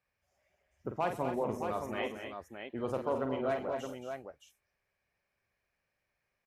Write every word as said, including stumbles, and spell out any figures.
The Python was not a snake. It was a programming language.